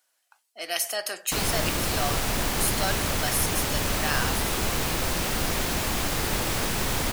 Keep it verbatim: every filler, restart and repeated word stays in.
Era stato Cesare Chiodo, storico bassista di Graf.